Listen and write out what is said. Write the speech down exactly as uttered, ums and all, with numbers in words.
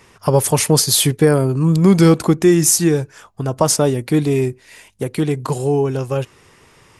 Ah bah franchement c'est super. Nous nous, de notre côté ici, euh, on n'a pas ça. Il y a que les, il y a que les gros lavages.